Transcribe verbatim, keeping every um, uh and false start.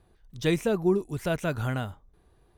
जैसा गुळ उसाचा घाणा।